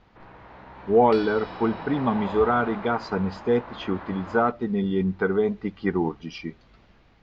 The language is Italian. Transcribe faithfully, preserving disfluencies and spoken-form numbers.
Waller fu il primo a misurare i gas anestetici utilizzati negli interventi chirurgici.